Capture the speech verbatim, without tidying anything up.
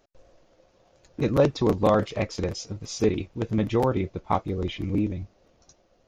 It led to a large exodus of the city, with a majority of the population leaving.